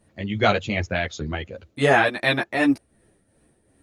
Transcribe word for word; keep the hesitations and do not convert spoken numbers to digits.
and you got a chance to actually make it. Yeah, and and and